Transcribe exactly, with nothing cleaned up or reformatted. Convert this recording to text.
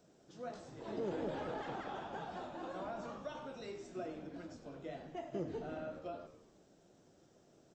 Dress here. Now, I have to rapidly explain the principle again, uh, but